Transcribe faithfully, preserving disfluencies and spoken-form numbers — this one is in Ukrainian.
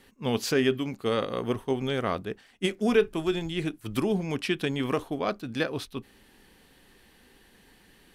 Ну, це є думка Верховної Ради. І уряд повинен їх в другому читанні врахувати для остаточного.